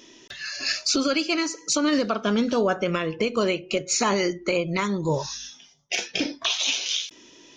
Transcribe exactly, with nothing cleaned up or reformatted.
Sus orígenes son el departamento guatemalteco de Quetzaltenango.